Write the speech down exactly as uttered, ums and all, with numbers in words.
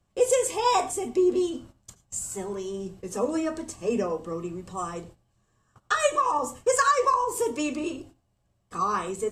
It's his head, said Bibi. Silly, it's only a potato, Brody replied. Eyeballs, his eyeballs, said Bibi. Guys, it's